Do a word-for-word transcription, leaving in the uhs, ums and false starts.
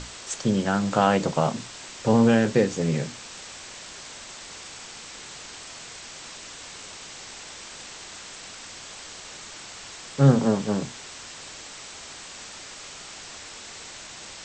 月に何回とか、どのぐらいのペースで見る？うんうんうん。